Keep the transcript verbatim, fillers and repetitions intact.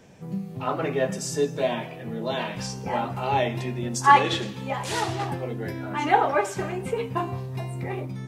I'm going to get to sit back and relax yeah. while I do the installation. I, yeah, yeah, yeah. What a great concept. I know, it works for me too. That's great.